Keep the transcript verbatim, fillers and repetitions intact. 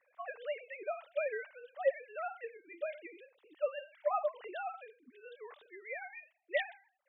Obviously not spiders, because spiders are not typically bite you, so this is probably not the source of your reaction. Next,